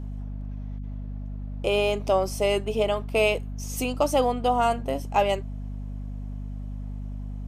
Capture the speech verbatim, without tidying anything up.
Eh, entonces dijeron que cinco segundos antes habían